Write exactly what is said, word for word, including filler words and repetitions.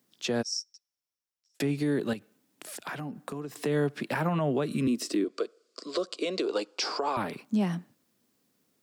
just figure, like, I don't go to therapy. I don't know what you need to do, but look into it. Like, try. Yeah.